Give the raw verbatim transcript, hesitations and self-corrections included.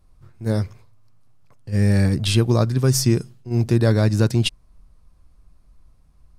né, é, desregulado, ele vai ser um T D A H desatentivo.